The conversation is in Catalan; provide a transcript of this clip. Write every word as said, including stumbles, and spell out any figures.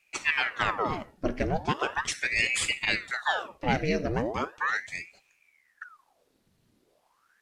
perquè no tenim experiència prèvia de mandat polític.